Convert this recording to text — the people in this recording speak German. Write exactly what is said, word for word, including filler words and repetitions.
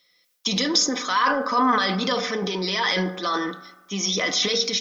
Die dümmsten Fragen kommen mal wieder von den Lehrämtlern, die sich als schlechte